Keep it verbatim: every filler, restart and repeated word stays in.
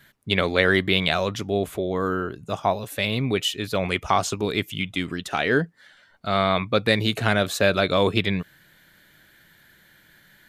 you know, Larry being eligible for the Hall of Fame, which is only possible if you do retire. Um, but then he kind of said like, oh, he didn't